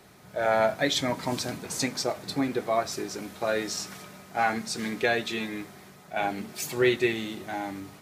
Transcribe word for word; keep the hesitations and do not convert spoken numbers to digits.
uh, H T M L content that syncs up between devices and plays um, some engaging um, three D um,